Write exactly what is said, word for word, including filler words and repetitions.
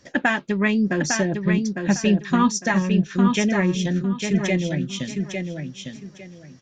about the rainbow about serpent the rainbow have been passed down from generation to generation to generation to generation.